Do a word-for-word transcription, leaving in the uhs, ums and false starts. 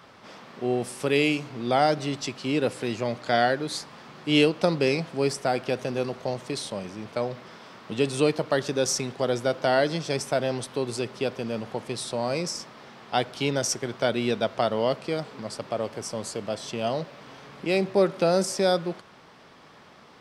o Frei lá de Itiquira, Frei João Carlos, e eu também vou estar aqui atendendo confissões. Então, no dia dezoito, a partir das cinco horas da tarde, já estaremos todos aqui atendendo confissões, aqui na Secretaria da Paróquia, nossa Paróquia São Sebastião, e a importância do